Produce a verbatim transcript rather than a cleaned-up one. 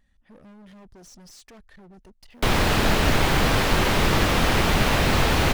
Her own helplessness struck her with a terrible...